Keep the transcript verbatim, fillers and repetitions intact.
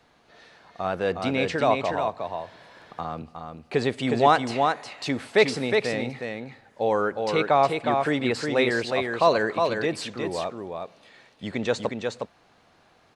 Uh, the denatured, uh, the denatured alcohol. Because um, um, if you want if you want to fix, to anything, fix anything, or, or take off take your off previous, your previous layers, layers of color, of color if you did, if screw, you did up, screw up, you can just you can just